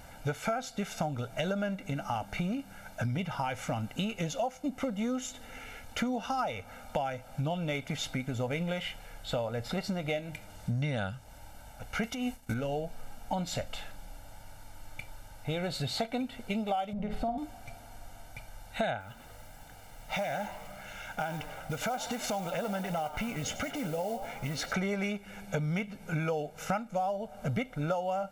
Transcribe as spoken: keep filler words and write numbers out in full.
The first diphthongal element in R P, a mid-high front E, is often produced too high by non-native speakers of English. So let's listen again. Near. A pretty low onset. Here is the second in-gliding diphthong. Hair. Hair. And the first diphthongal element in R P is pretty low. It is clearly a mid-low front vowel, a bit lower